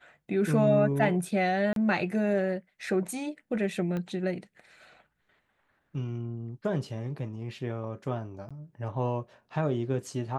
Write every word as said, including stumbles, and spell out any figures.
比如说嗯攒钱买个手机或者什么之类的。嗯，赚钱肯定是要赚的，然后还有一个其他